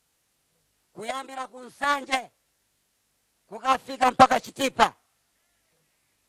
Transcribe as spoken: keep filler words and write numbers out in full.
kuyambira ku Nsanje kukafika mpaka Chitipa